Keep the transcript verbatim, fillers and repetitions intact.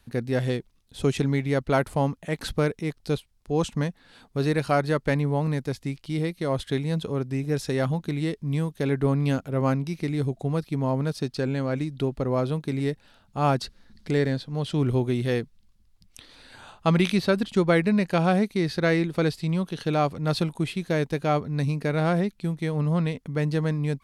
कर दिया है। सोशल मीडिया प्लेटफॉर्म एक्स पर एक पोस्ट में वज़ीर ख़ारजा पेनी वोंग ने तस्दीक की है कि ऑस्ट्रेलियंस और दीगर सयाहों के लिए न्यू कैलेडोनिया रवानगी के लिए हुकूमत की मुआवनत से चलने वाली दो परवाज़ों के लिए आज क्लियरेंस मौसूल हो गई है। अमरीकी सदर जो बाइडन ने कहा है कि इसराइल फ़लस्तीनियों के ख़िलाफ़ नस्ल कुशी का इर्तिकाब नहीं कर रहा है, क्योंकि उन्होंने बेंजामिन